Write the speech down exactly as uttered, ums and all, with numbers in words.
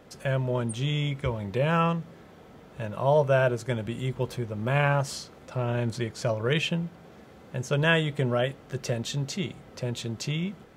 M one G going down, and all of that is going to be equal to the mass times the acceleration. And so now you can write the tension T. Tension T